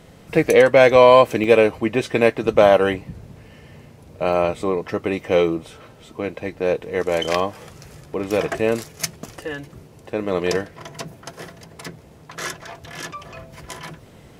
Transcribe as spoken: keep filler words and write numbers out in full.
Take the airbag off, and you gotta, we disconnected the battery, uh, so it'll trip any codes. So go ahead and take that airbag off. What is that, a ten? ten. ten millimeter.